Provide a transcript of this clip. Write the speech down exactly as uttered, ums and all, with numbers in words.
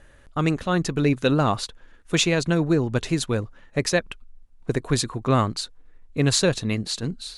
I'm inclined to believe the last, for she has no will but his will, except, with a quizzical glance, in a certain instance,